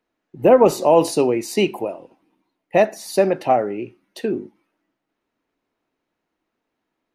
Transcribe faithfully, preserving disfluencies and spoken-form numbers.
There was also a sequel, "Pet Sematary two".